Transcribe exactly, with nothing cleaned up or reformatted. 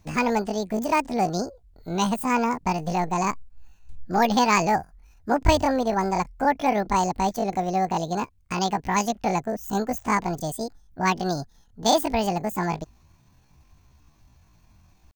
ప్రధానమంత్రి గుజరాత్లోని మెహసానా పరిధిలో గల మోఢేరాలో ముప్పై తొమ్మిది వందల కోట్ల రూపాయల పైచిలుక విలువ కలిగిన అనేక ప్రాజెక్టులకు శంకుస్థాపన చేసి వాటిని దేశ ప్రజలకు సమర్పించారు.